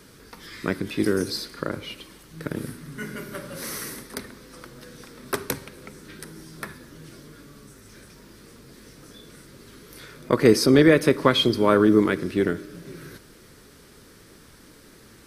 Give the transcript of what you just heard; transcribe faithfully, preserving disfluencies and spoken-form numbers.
My computer is crashed, kind of. Okay, so maybe I take questions while I reboot my computer.